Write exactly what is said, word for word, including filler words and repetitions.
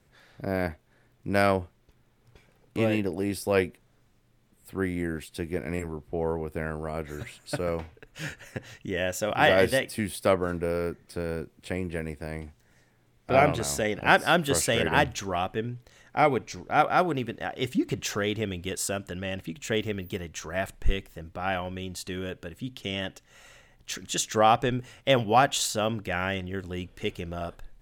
Eh, no. You but, need at least like three years to get any rapport with Aaron Rodgers. So yeah, so I that, too stubborn to to change anything. But I'm just know. saying, I'm, I'm just saying, I'd drop him. I would, I, I wouldn't even, if you could trade him and get something, man. If you could trade him and get a draft pick, then by all means do it. But if you can't, tr- just drop him and watch some guy in your league pick him up